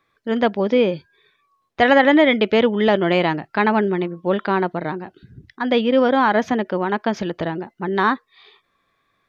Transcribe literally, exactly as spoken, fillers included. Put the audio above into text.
இருந்தபோது தட தடன்னு ரெண்டு பேர் உள்ளே நுழையிறாங்க. கணவன் மனைவி போல் காணப்படுறாங்க. அந்த இருவரும் அரசனுக்கு வணக்கம் செலுத்துகிறாங்க. மன்னா,